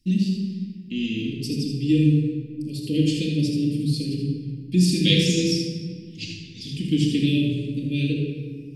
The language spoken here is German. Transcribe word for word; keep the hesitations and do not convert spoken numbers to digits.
nicht. Mhm. Das ist jetzt ein Bier aus Deutschland, was in Anführungszeichen ein bisschen besser ist. So typisch, genau. Weil